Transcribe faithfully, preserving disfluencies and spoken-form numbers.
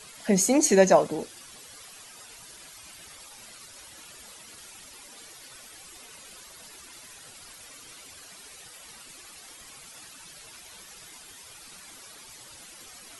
很新奇的角度。